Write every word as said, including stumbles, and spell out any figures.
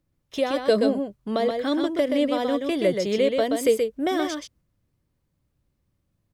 क्या कहूँ, मलखम्ब करने वालों के लचीलेपन से मैं